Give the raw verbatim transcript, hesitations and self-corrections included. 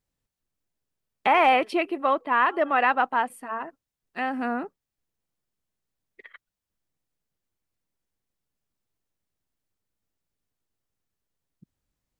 É, tinha que voltar, demorava a passar. Aham.